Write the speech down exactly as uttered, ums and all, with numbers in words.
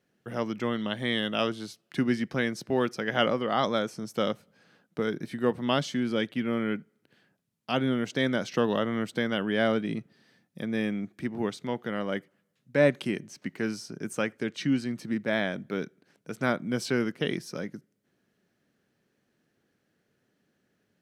held the joint in my hand. I was just too busy playing sports. Like I had other outlets and stuff. But if you grow up in my shoes, like you don't, I didn't understand that struggle. I didn't understand that reality. And then people who are smoking are like bad kids because it's like they're choosing to be bad, but that's not necessarily the case. Like